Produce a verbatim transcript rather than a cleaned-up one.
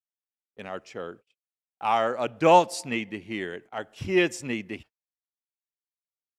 in our church. Our adults need to hear it. Our kids need to hear it.